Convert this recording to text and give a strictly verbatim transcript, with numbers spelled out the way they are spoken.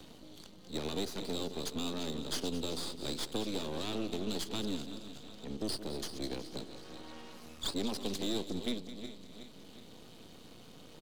Y a la vez ha quedado plasmada en las ondas la historia oral de una España en busca de su libertad. Si hemos conseguido cumplir